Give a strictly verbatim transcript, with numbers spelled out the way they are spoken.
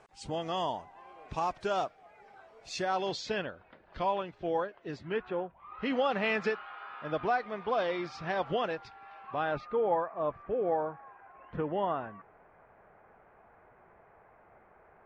Swung on. Popped up. Shallow center. Calling for it is Mitchell. He one-hands it, and the Blackman Blaze have won it by a score of four to one.